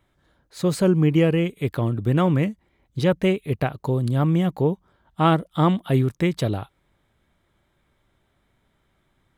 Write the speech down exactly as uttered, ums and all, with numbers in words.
Social media ᱨᱮ account ᱵᱮᱱᱟᱣ ᱢᱮ ᱡᱟᱛᱮ ᱮᱴᱟᱜ ᱠᱚ ᱧᱟᱢ ᱢᱮᱭᱟᱠᱚ ᱟᱨ ᱟᱢ ᱟᱭᱩᱨ ᱛᱮ ᱪᱟᱞᱟᱜ ᱾